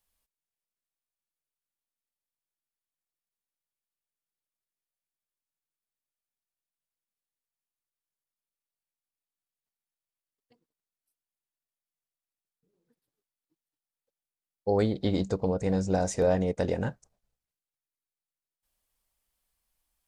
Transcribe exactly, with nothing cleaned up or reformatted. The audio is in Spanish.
Uy, ¿y y tú cómo tienes la ciudadanía italiana?